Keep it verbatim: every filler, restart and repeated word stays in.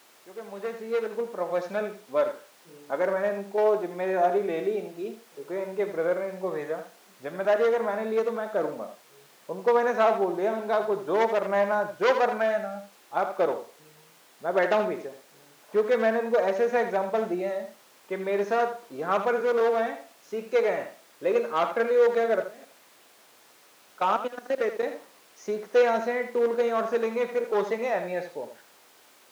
क्योंकि मुझे चाहिए बिल्कुल प्रोफेशनल वर्क। अगर मैंने इनको जिम्मेदारी ले ली इनकी, क्योंकि इनके ब्रदर ने इनको भेजा, जिम्मेदारी अगर मैंने ली है तो मैं करूंगा। उनको मैंने साफ बोल दिया, मैंने कहा आपको जो करना है ना, जो करना है ना आप करो, मैं बैठा हूँ पीछे। क्योंकि मैंने इनको ऐसे ऐसे एग्जाम्पल दिए हैं कि मेरे साथ यहाँ पर जो लोग हैं सीख के गए हैं, लेकिन आफ्टरली वो क्या करते हैं, काम यहाँ से लेते हैं, सीखते यहाँ से, टूल कहीं और से लेंगे, फिर कोसेंगे एमईएस को।